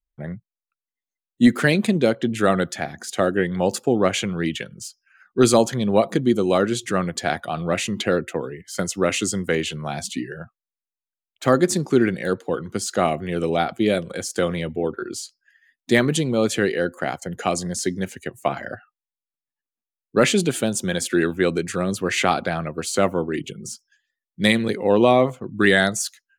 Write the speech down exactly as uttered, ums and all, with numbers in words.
Ukraine conducted drone attacks targeting multiple Russian regions, resulting in what could be the largest drone attack on Russian territory since Russia's invasion last year. Targets included an airport in Pskov near the Latvia and Estonia borders, damaging military aircraft and causing a significant fire. Russia's defense ministry revealed that drones were shot down over several regions, namely Orlov, Bryansk,